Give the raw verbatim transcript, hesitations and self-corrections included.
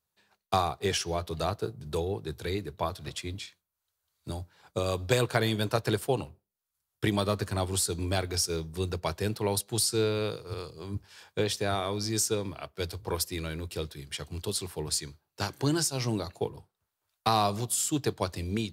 A eșuat odată, de două, de trei, de patru, de cinci. Nu? Uh, Bell, care a inventat telefonul. Prima dată când a vrut să meargă să vândă patentul, au spus uh, ăștia, au zis uh, pentru prostii noi nu cheltuim și acum toți îl folosim. Dar până să ajungă acolo, a avut sute, poate mii